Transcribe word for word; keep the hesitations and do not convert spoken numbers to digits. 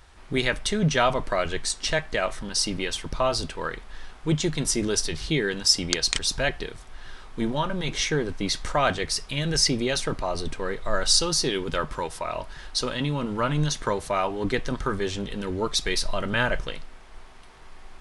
We have two Java projects checked out from a C V S repository, which you can see listed here in the C V S perspective. We want to make sure that these projects and the C V S repository are associated with our profile, so anyone running this profile will get them provisioned in their workspace automatically.